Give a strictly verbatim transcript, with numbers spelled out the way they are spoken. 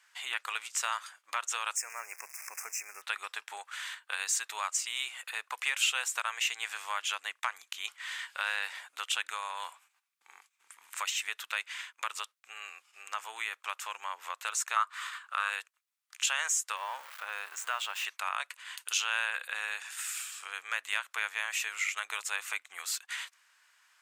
Jako Lewica bardzo racjonalnie podchodzimy do tego typu sytuacji. Po pierwsze, staramy się nie wywołać żadnej paniki, do czego właściwie tutaj bardzo nawołuje Platforma Obywatelska. Często zdarza się tak, że w mediach pojawiają się różnego rodzaju fake newsy.